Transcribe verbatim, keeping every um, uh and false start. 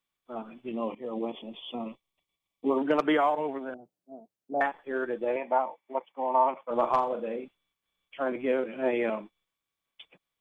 uh, you know, here with us. So we're going to be all over the uh, map here today about what's going on for the holiday, trying to give a um,